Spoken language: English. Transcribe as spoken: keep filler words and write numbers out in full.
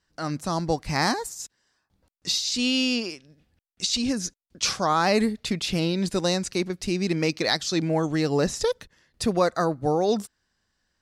ensemble cast. She she has tried to change the landscape of T V to make it actually more realistic to what our world